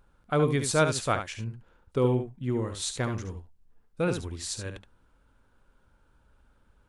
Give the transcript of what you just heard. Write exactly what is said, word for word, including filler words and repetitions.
I will give satisfaction, though you are a scoundrel. That is what he said.